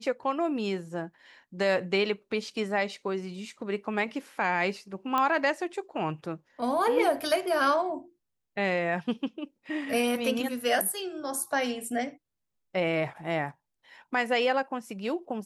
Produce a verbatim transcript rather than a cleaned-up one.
economiza da- dele pesquisar as coisas e descobrir como é que faz. Uma hora dessa eu te conto. Hum, Olha, que legal. é. É, tem que Menina, viver assim no nosso país, né? é, é. Mas aí ela conseguiu